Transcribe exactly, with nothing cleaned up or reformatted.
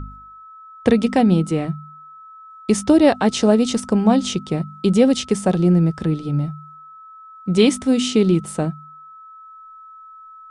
Трагикомедия. История о человеческом мальчике и девочке с орлиными крыльями. Действующие лица.